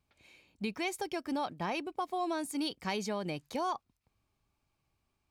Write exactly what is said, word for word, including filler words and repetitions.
リクエスト曲のライブパフォーマンスに会場熱狂。